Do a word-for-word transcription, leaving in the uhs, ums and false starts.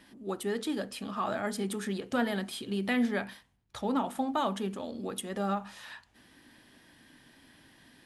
我觉得这个挺好的，而且就是也锻炼了体力。但是头脑风暴这种，我觉得